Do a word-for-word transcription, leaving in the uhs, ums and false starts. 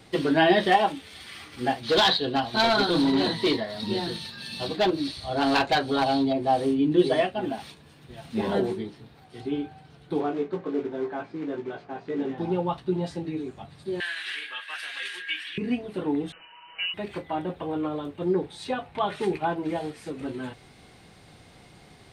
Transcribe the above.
Sebenarnya saya nggak jelas karena oh, itu mengerti ya. saya. Ya. Gitu. Tapi kan orang latar belakangnya dari Hindu ya. saya kan nggak ya, ya. tahu gitu. Jadi Tuhan itu penuh dengan kasih dan belas kasih dan ya. punya waktunya sendiri, Pak. Ya. Jadi Bapak sama Ibu digiring terus sampai kepada pengenalan penuh siapa Tuhan yang sebenarnya.